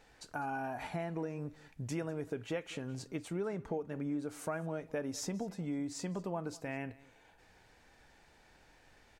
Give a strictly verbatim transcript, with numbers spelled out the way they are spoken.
uh, handling, dealing with objections, it's really important that we use a framework that is simple to use, simple to understand,